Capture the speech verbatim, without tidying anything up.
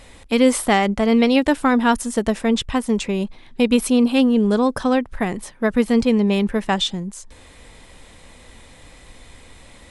It is said that in many of the farmhouses of the French peasantry may be seen hanging little colored prints representing the main professions.